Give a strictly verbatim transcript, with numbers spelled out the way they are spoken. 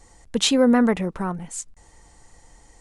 but she remembered her promise.